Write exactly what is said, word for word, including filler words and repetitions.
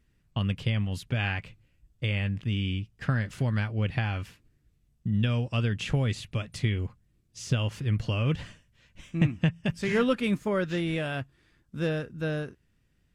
on the camel's back, and the current format would have no other choice but to self-implode. mm. So you're looking for the uh, the the